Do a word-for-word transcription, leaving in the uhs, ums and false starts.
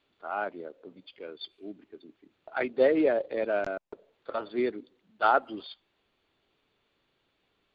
políticas públicas, enfim. A ideia era trazer dados